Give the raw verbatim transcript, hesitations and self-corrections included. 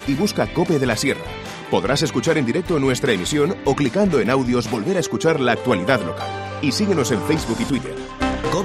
y busca COPE de la Sierra. Podrás escuchar en directo nuestra emisión o clicando en audios volver a escuchar la actualidad local. Y síguenos en Facebook y Twitter.